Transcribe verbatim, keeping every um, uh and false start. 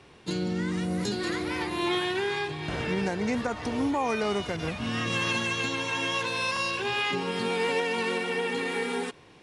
ನೀವು ನನಗಿಂತ ತುಂಬ ಒಳ್ಳೆಯವರು ಕಣ್ರೆ.